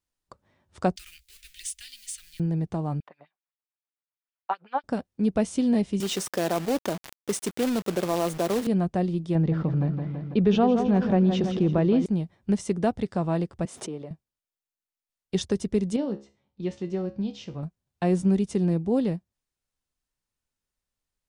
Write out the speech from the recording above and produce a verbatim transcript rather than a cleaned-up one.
в котором обе блистали несомненными талантами. Однако непосильная физическая работа постепенно подорвала здоровье Натальи Генриховны, и безжалостные хронические болезни навсегда приковали к постели. И что теперь делать, если делать нечего, а изнурительные боли